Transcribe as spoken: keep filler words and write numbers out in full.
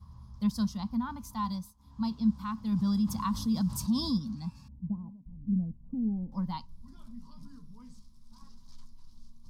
their socioeconomic status might impact their ability to actually obtain that, you know, tool or that